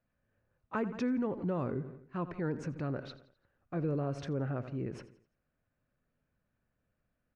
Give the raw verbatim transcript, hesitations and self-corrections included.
I do not know how parents have done it over the last two and a half years.